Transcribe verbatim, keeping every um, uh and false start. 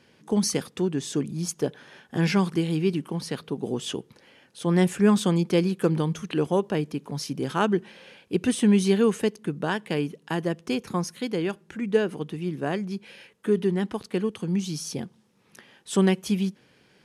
concerto de soliste, un genre dérivé du concerto grosso. Son influence en Italie comme dans toute l'Europe a été considérable et peut se mesurer au fait que Bach a adapté et transcrit d'ailleurs plus d'œuvres de Vivaldi que de n'importe quel autre musicien. Son activité